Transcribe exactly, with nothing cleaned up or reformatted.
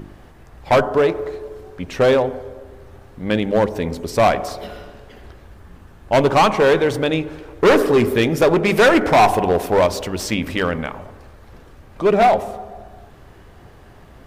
heartbreak, betrayal, many more things besides. On the contrary, there's many earthly things that would be very profitable for us to receive here and now. Good health,